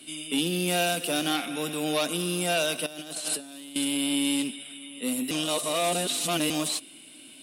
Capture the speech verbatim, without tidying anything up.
إياك نعبد وإياك نستعين اهدنا الصراط المستقيم